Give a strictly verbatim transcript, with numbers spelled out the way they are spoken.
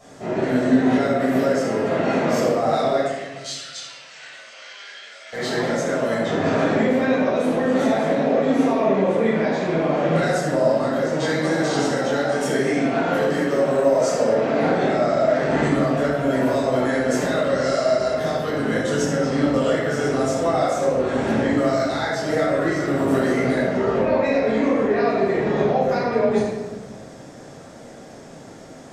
You gotta be flexible. So I, I like make sure you can step on injury. What do you find about this sport basketball? What do you follow the most? What are you passionate about? Basketball. My cousin James Ennis just got drafted to the Heat, fiftieth overall. So uh, you know, I'm definitely following him. It's kind of a, a conflict of interest because you know the Lakers is my squad. So you know, I actually have a reason to root for the Heat now. No, yeah, but you know the reality. The whole family always.